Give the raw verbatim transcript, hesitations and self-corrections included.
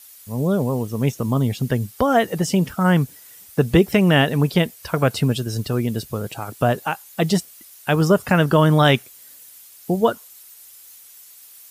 well, it was a waste of money or something. But at the same time, the big thing that, and we can't talk about too much of this until we get into spoiler talk, but I, I just, I was left kind of going like, well, what,